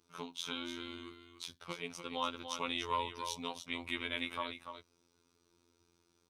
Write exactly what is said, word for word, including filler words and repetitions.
difficult to, to put into the mind of a twenty year old that's not been given any kind of